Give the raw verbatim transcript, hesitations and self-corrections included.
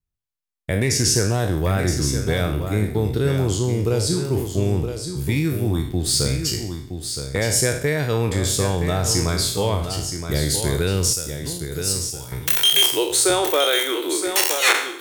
É nesse cenário árido do inverno que encontramos um Brasil profundo, vivo e pulsante. Essa é a terra onde o sol nasce mais forte e a esperança nunca se põe. Locução para YouTube.